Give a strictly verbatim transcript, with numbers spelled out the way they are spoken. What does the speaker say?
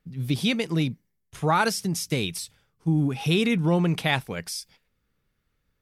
vehemently Protestant states who hated Roman Catholics